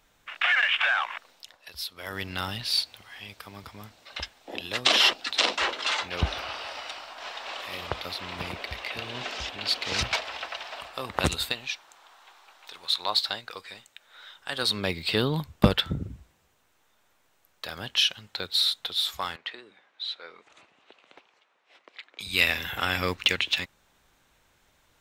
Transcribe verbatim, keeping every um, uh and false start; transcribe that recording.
Finish them. It's very nice. Hey, come on, come on. Reload. Nope. It doesn't make a kill in this game. Oh, battle is finished. That was the last tank, okay. It doesn't make a kill, but damage, and that's that's fine too. So yeah, I hope the other tank